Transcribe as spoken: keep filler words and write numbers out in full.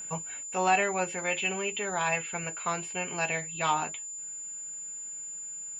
The letter was originally derived from the consonant letter Yod.